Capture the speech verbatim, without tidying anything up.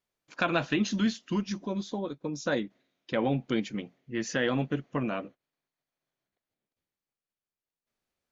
ficar na frente do estúdio quando, sou, quando sair, que é o One Punch Man. Esse aí eu não perco por nada.